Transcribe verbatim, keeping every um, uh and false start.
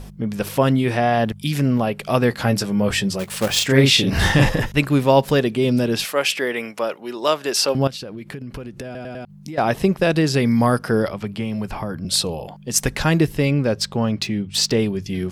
maybe the fun you had, even like other kinds of emotions like frustration. I think we've all played a game that is frustrating, but we loved it so much that we couldn't put it down. Yeah, I think that is a marker of a game with heart and soul. It's the kind of thing that's going to stay with you